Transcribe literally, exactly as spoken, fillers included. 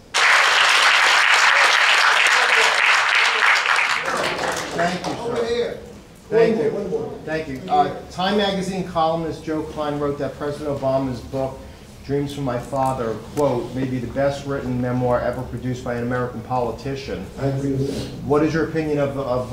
Thank you, sir. Thank you. Thank you. Uh, Time magazine columnist Joe Klein wrote that President Obama's book, Dreams from My Father, quote, may be the best written memoir ever produced by an American politician. I agree with that. What is your opinion of, of